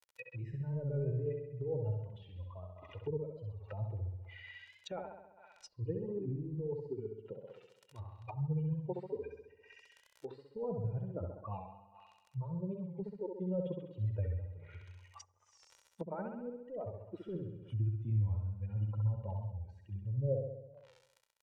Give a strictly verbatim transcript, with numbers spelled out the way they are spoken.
リスナーが誰でどうなってほしいのかというところが決まった後に、じゃあ、それを誘導する人、まあ、番組のホストですね。ホストは誰なのか、番組のホストっていうのはちょっと決めたいなと思います。場合によっては複数にいるっていうのはありかなとは思うんですけれども、